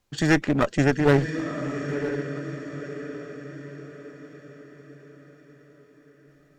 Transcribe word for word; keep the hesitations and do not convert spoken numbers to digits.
चीजें की चीजें थी भाई।